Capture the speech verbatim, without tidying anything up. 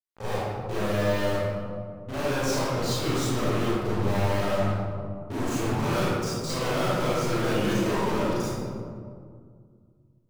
Och eh, med det sakens skull som jag vill på var oformligt, så är det väldigt roligt.